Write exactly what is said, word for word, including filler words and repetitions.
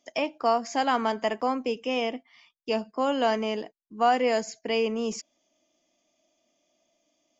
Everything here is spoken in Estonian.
Echo, Salamander, Kombi, Gear ja Collonil varjosprei niisk.